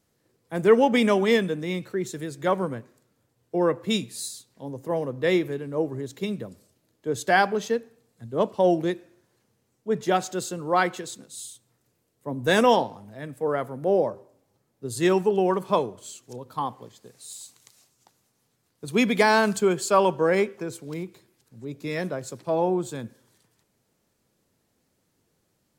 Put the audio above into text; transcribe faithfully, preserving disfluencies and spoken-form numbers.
And there will be no end in the increase of His government or of peace on the throne of David and over His kingdom, to establish it and to uphold it with justice and righteousness from then on and forevermore. The zeal of the Lord of hosts will accomplish this. As we began to celebrate this week, weekend, I suppose, and